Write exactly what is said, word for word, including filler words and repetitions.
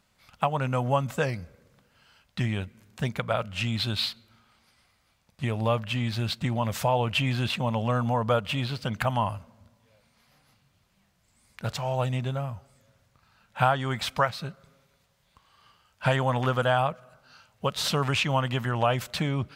I want to know one thing. Do you think about Jesus? Do you love Jesus? Do you want to follow Jesus? You want to learn more about Jesus? Then come on. That's all I need to know. How you express it, how you want to live it out, what service you want to give your life to,